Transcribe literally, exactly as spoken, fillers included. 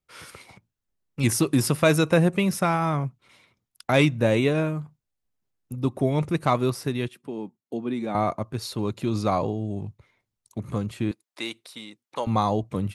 Isso, isso faz até repensar a ideia do quão aplicável seria, tipo, obrigar a pessoa que usar o, o punch ter que tomar o punch